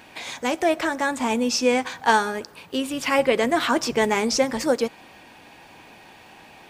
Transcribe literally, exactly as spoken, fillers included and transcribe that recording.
来对抗刚才那些呃 Easy Tiger 的那好几个男生。可是我觉得